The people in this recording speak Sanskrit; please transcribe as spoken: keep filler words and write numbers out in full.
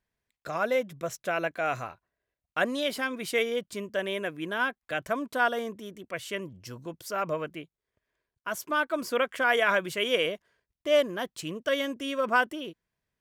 कालेज् बस्चालकाः अन्येषां विषये चिन्तनेन विना कथं चालयन्ति इति पश्यन् जुगुप्सा भवति। अस्माकं सुरक्षायाः विषये ते न चिन्तयन्ति इव भाति।